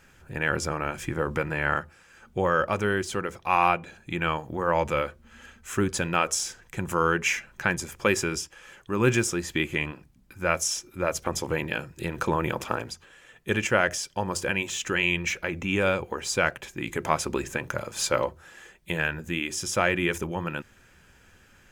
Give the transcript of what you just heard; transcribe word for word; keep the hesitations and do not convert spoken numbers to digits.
in Arizona, if you've ever been there, or other sort of odd, you know, where all the fruits and nuts converge kinds of places. Religiously speaking, that's that's Pennsylvania in colonial times. It attracts almost any strange idea or sect that you could possibly think of. So in the Society of the Woman,